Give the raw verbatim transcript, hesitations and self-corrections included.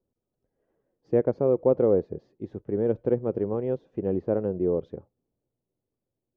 Se ha casado cuatro veces, y sus primeros tres matrimonios finalizaron en divorcio.